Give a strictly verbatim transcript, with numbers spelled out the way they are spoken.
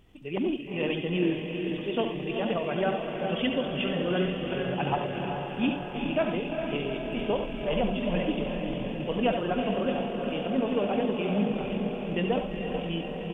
de diez mil y de veinte mil. Eso de antes ahorraría doscientos millones de dólares a la APP. Y explicarle eh, esto traería muchísimos beneficios. Pondría sobre la mesa un problema. Eh, también lo digo, hay algo que es muy importante. Entender si